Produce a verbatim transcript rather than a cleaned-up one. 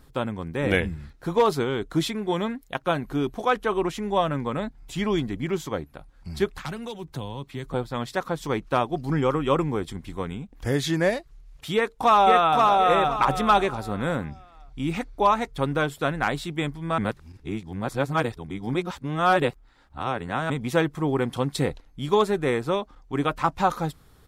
다는 건데 네. 그것을 그 신고는 약간 그 포괄적으로 신고하는 거는 뒤로 이제 미룰 수가 있다. 음. 즉 다른 것부터 비핵화 협상을 시작할 수가 있다고 문을 열은, 열은 거예요. 지금 비건이. 대신에 비핵화의 비핵화... 마지막에 가서는 이 핵과 핵 전달 수단인 아이씨비엠뿐만 아니라 미사일 프로그램 전체 이것에 대해서 우리가 다 파악할 수